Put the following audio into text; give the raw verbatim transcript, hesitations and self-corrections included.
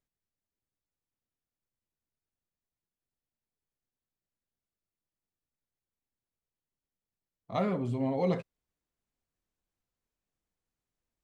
ايوه بالظبط، انا بقول لك.